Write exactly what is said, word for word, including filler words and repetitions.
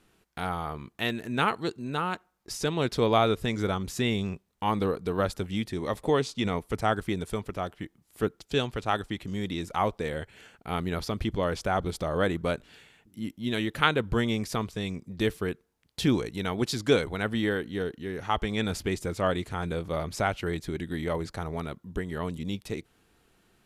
Um, and not re- not similar to a lot of the things that I'm seeing on the the rest of YouTube. Of course, you know, photography and the film photography for film photography community is out there. Um, you know, some people are established already, but you, you know, you're kind of bringing something different to it, you know, which is good. Whenever you're you're you're hopping in a space that's already kind of um, saturated to a degree, you always kind of want to bring your own unique take.